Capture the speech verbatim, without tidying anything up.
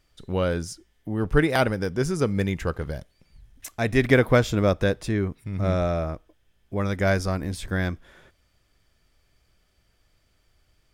was we were pretty adamant that this is a mini truck event. I did get a question about that too. Mm-hmm. Uh, one of the guys on Instagram